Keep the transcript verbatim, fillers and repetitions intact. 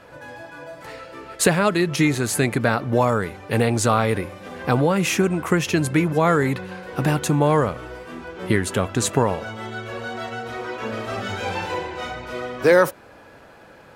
So how did Jesus think about worry and anxiety? And why shouldn't Christians be worried about tomorrow? Here's Doctor Sproul. There